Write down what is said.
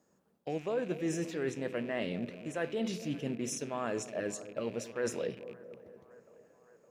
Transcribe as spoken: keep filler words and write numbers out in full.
Although the visitor is never named, his identity can be surmised as Elvis Presley.